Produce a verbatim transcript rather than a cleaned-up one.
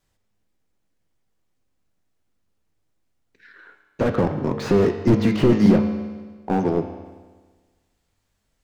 D'accord, donc c'est éduquer l'I A, en gros.